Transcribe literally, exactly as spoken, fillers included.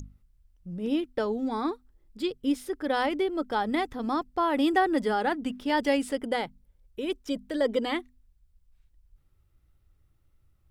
में टऊ आं जे इस कराए दे मकानै थमां प्हाड़ें दा नजारा दिक्खेआ जाई सकदा ऐ। एह् चित्त लग्गना ऐ!